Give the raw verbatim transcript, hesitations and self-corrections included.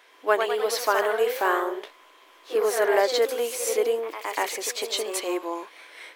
When he was finally found, he was allegedly sitting at his kitchen table,